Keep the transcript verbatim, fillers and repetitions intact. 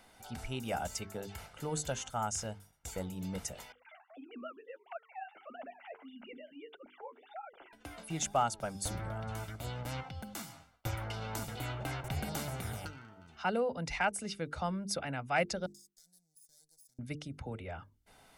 Wikipedia-Artikel Klosterstraße, Berlin-Mitte. Viel Spaß beim Zuhören. Hallo und herzlich willkommen zu einer weiteren Wikipedia.